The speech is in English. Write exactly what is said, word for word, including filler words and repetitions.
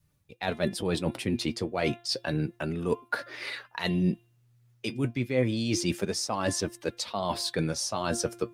Advent's always an opportunity to wait and, and look. And it would be very easy for the size of the task and the size of the